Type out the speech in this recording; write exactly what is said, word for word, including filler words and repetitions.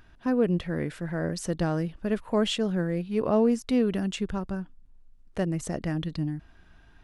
"I wouldn't hurry for her," said Dolly, "but of course you'll hurry. You always do, don't you, Papa?" Then they sat down to dinner.